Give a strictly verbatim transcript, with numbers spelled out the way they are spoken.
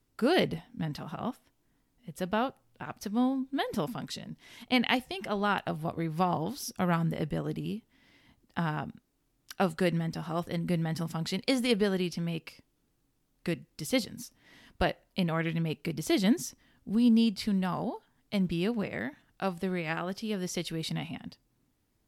good mental health. It's about optimal mental function. And I think a lot of what revolves around the ability um, of good mental health and good mental function is the ability to make good decisions. But in order to make good decisions, we need to know and be aware of the reality of the situation at hand.